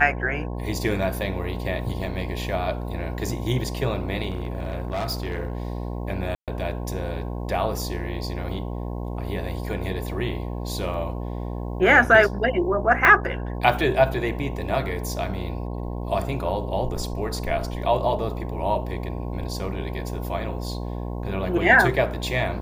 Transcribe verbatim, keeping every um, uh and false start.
I agree. He's doing that thing where he can't he can't make a shot, you know, because he, he was killing many uh, last year in the, that uh, Dallas series. You know, he yeah he couldn't hit a three. So yeah, it's like wait, what what happened? After after they beat the Nuggets, I mean, I think all all the sportscasters, all all those people were all picking Minnesota to get to the finals because they're like, well, yeah. you took out the champ.